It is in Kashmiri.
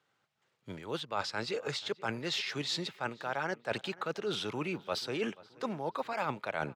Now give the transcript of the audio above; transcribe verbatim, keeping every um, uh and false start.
مےٚ اوس باسان ز أسۍ چھ پننس شرۍ سٕنٛز فنکارانہٕ ترقی خٲطرٕ ضروری وسٲیل تہٕ موقعہٕ فراہم کران۔